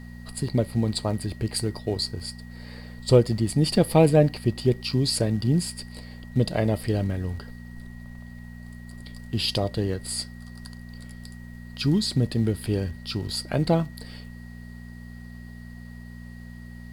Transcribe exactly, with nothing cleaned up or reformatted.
achtzig mal fünfundzwanzig Pixel groß ist. Sollte dies nicht der Fall sein, quittiert Juice seinen Dienst mit einer Fehlermeldung. Ich starte jetzt Juice mit dem Befehl Juice Enter.